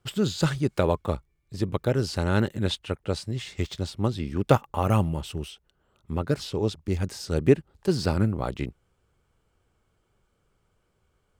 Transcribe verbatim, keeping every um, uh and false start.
مےٚ اوس نہٕ زانٛہہ یہ توقع ز بہٕ کرٕ زنانہٕ انسٹرکٹرس نش ہیٚچھنس منٛز یوتاہ آرام محسوس، مگر سۄ ٲس بے حد صٲبر تہٕ زانن واجِنۍ ۔